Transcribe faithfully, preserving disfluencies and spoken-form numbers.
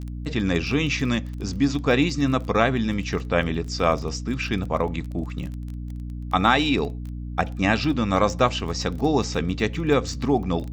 привлекательной женщины с безукоризненно правильными чертами лица, застывшей на пороге кухни. «Анаил!» От неожиданно раздавшегося голоса Митятюля вздрогнул